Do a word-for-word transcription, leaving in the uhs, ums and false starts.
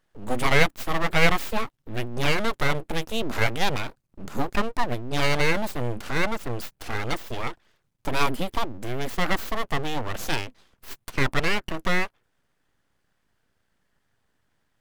गुजरात् सर्वकारस्य विज्ञानतान्त्रिकीभागेन भूकम्पविज्ञानानुसन्धानसंस्थानस्य त्र्यधिकद्विसहस्रतमे वर्षे स्थापना कृता।